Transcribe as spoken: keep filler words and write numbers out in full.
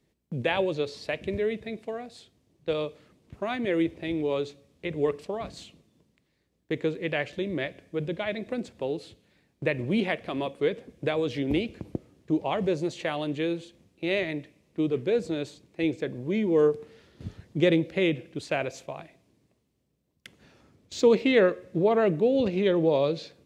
that was a secondary thing for us. The primary thing was it worked for us because it actually met with the guiding principles that we had come up with that was unique to our business challenges and to the business things that we were getting paid to satisfy. So here, what our goal here was